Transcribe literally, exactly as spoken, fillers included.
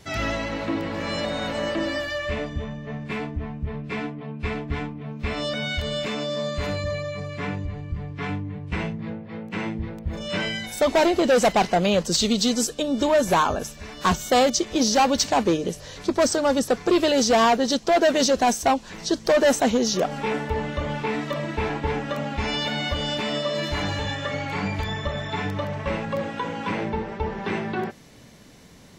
São quarenta e dois apartamentos divididos em duas alas, a sede e Jabuticabeiras, que possui uma vista privilegiada de toda a vegetação de toda essa região.